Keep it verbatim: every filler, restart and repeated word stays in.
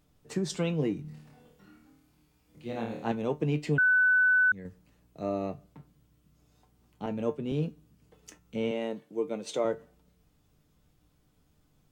Two-string lead. Again, I'm, I'm in open E two here. Uh, I'm in open E, and we're going to start